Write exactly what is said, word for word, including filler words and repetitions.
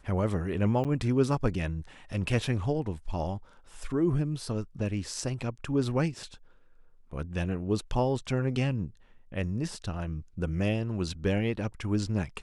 However, in a moment he was up again, and catching hold of Paul, threw him so that he sank up to his waist. But then it was Paul's turn again, and this time the man was buried up to his neck.